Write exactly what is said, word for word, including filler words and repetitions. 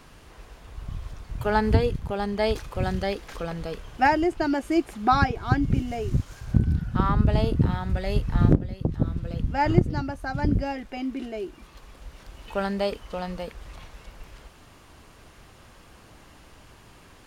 குழந்தை குழந்தை குழந்தை குழந்தை. Where is number six? Boy, ஆண் பிள்ளை. ஆம்பளை ஆம்பளை ஆம்பளை ஆம்பளை. Where is number seven? Girl, பெண் பிள்ளை. குழந்தை குழந்தை.